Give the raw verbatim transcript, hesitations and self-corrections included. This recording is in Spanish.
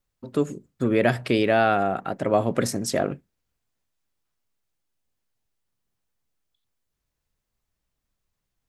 tú tuvieras que ir a, a trabajo presencial?